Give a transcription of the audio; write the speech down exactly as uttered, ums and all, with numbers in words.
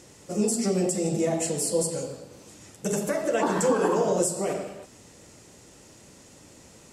of instrumenting the actual source code. But the fact that I can do it at all is great.